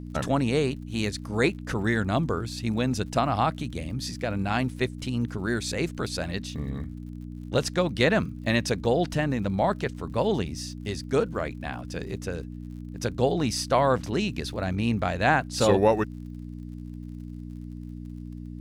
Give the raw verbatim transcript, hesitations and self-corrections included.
twenty-eight. He has great career numbers. He wins a ton of hockey games. He's got a nine fifteen career save percentage. Mm-hmm. Let's go get him. And it's a goaltending. The market for goalies is good right now. It's a it's a it's a goalie-starved league is what I mean by that. So, so what would